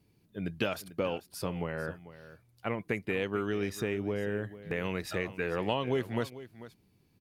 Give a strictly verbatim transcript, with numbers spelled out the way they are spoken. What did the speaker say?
in the Dust in the Belt dust somewhere. somewhere. I don't think they ever really say where. They only say they're a long way from West